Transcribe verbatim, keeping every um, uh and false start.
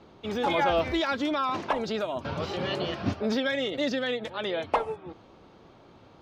你是什么车？D R G 吗？那、啊、你们骑什么？我骑美女。你骑美女，你也骑美女，啊你呢？